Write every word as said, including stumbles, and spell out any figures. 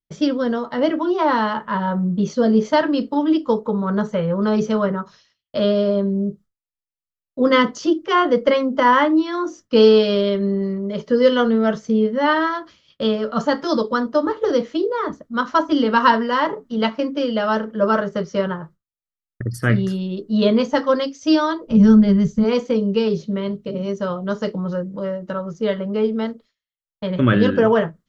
decir, bueno, a ver, voy a, a visualizar mi público como, no sé, uno dice, bueno, em, una chica de treinta años que mm, estudió en la universidad, eh, o sea, todo, cuanto más lo definas, más fácil le vas a hablar y la gente la va- lo va a recepcionar. Exacto. Y, y en esa conexión es donde se da ese engagement, que es eso, no sé cómo se puede traducir el engagement en Como español, pero el, bueno,